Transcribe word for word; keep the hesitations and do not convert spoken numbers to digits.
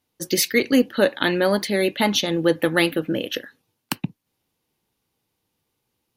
was discreetly put on military pension with the rank of major.